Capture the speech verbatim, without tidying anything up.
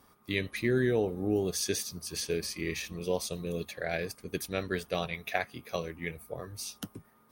The Imperial Rule Assistance Association was also militarized, with its members donning khaki-colored uniforms.